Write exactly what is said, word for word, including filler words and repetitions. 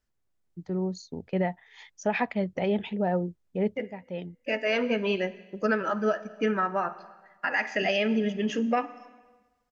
دروس وكده. بصراحة كانت أيام حلوة قوي، يا ريت ترجع تاني. كانت ايام جميله وكنا بنقضي وقت كتير مع بعض، على عكس الايام دي مش بنشوف بعض.